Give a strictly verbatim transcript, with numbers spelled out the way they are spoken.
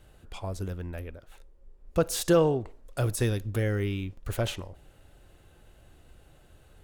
positive and negative, but still, I would say like very professional.